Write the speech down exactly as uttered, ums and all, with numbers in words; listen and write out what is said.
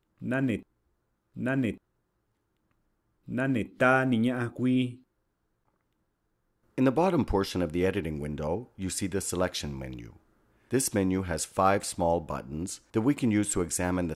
Nane, nane, naneta niña akui. In the bottom portion of the editing window, you see the selection menu. This menu has five small buttons that we can use to examine the